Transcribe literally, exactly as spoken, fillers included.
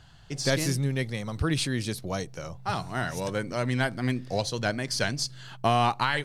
It's That's skin? his new nickname. I'm pretty sure he's just white, though. Oh, all right. Well, then, I mean, that, I mean, also that makes sense. Uh, I